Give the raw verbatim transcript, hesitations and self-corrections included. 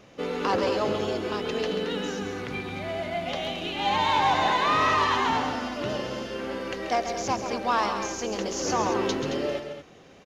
Are they only in my dreams? That's exactly why I'm singing this song to you.